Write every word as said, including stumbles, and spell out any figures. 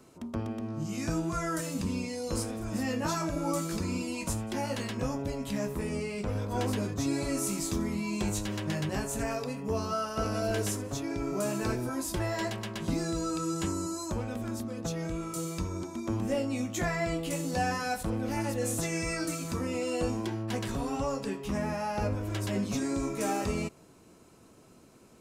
You were in heels and I wore cleats, had an open cafe on a busy street, and that's how it was when I first met you. When I first met you. Then you drank and laughed, had a silly grin. I called a cab and you got in.